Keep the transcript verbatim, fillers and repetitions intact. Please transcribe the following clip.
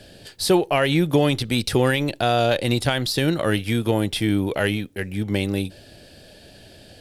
So are you going to be touring uh, anytime soon, or are you going to, are you, are you mainly